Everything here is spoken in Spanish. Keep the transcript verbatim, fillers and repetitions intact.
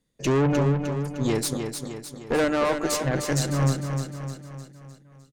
ayuno y eso, pero no cocinar casi no.